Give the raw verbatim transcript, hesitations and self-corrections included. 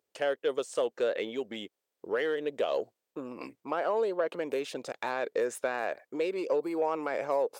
character of Ahsoka, and you'll be raring to go. Mm. My only recommendation to add is that maybe Obi-Wan might help